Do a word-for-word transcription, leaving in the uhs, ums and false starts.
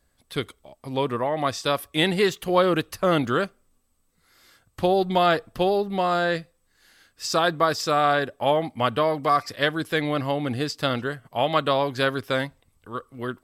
took loaded all my stuff in his Toyota Tundra, pulled my pulled my side by side, all my dog box, everything went home in his Tundra. All my dogs, everything. We're